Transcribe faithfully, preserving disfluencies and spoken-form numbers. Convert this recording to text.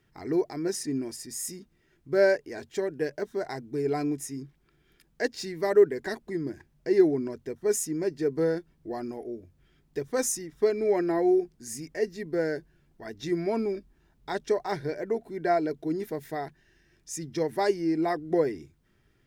alo ame si nɔ sisi be yeatsɔ ɖe eƒe agbe la ŋuti. Etsi va ɖo ɖekakpuime eye wònɔ teƒe si medze be wòanɔ o. Teƒe si ƒe nuwɔnawo zi edzi be wòadzi mɔnu atsɔ ahe eɖokui ɖa le konyifafa si dzɔ va yi la gbɔe.